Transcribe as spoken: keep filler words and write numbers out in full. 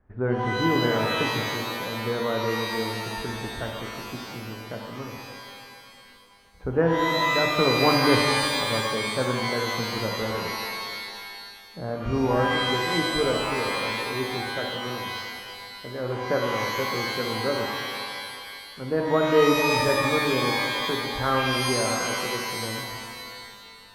learn to heal their sicknesses, and thereby they will be able to continue to practice the teachings of Shakyamuni. So then, that's sort of one myth about the seven medicine Buddha brothers, and who are the eight Buddhas here, and the eighth is Shakyamuni, and the other seven are those seven brothers. And then one day, Shakyamuni in a certain town in India, I forget the name,